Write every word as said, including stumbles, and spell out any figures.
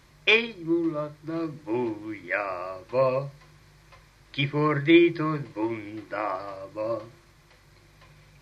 Éjmulatnak bújjába, kifordított bundába,